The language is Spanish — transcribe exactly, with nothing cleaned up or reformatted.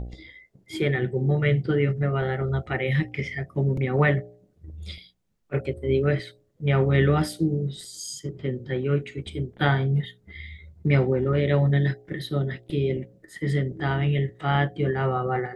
si en algún momento Dios me va a dar una pareja que sea como mi abuelo. ¿Por qué te digo eso? Mi abuelo a sus setenta y ocho ochenta años, mi abuelo era una de las personas que él se sentaba en el patio, lavaba la